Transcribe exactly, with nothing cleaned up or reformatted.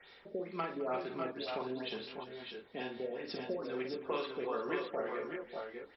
we might be off, it might be solutions. And uh, it's important that we get close to our real target.